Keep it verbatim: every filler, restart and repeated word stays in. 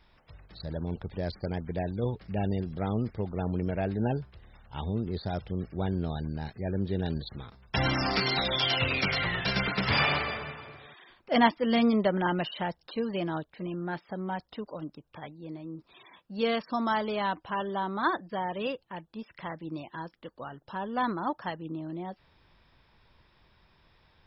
ሰለሞን ክፍሌ ያስተናግዳለሁ። ዳንኤል ብራውን ፕሮግራሙን ይመራልናል። አሁን የሰዓቱን ዋና ዋና የዓለም ዜና እንስማ። ጤና ይስጥልኝ፣ እንደምናመሻችሁ። ዜናዎቹን የማሰማችሁ ቆንጂት ታዬ ነኝ። የሶማሊያ ፓርላማ ዛሬ አዲስ ካቢኔ አጽድቋል። ፓርላማው ካቢኔውን